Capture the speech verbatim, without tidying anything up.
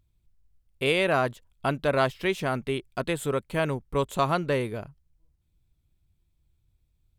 ਇਹ ਰਾਜ ਅੰਤਰਰਾਸ਼ਟਰੀ ਸ਼ਾਂਤੀ ਅਤੇ ਸੁਰੱਖਿਆ ਨੂੰ ਪ੍ਰੋਤਸਾਹਨ ਦਏਗਾ।